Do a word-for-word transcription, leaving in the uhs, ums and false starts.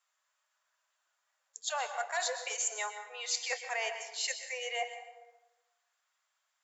джой покажи песню мишки фредди четыре